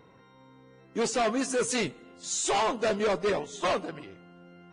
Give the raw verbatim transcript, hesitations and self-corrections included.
E o salmista diz assim: sonda-me, ó Deus, sonda-me.